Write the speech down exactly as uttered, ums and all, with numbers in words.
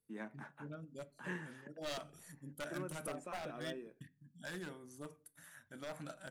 يا الكلام ده اللي هو انت كده ما انت انت هتعملها تصعبش على مين؟ عليا. ايوه بالظبط. اللي هو احنا